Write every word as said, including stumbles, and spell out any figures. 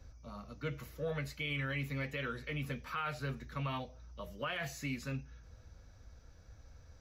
uh, a good performance gain or anything like that, or anything positive to come out of last season.